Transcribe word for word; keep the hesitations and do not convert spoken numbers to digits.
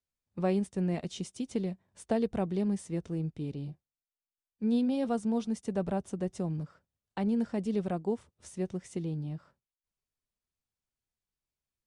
Воинственные очистители стали проблемой Светлой империи. Не имея возможности добраться до темных, они находили врагов в светлых селениях.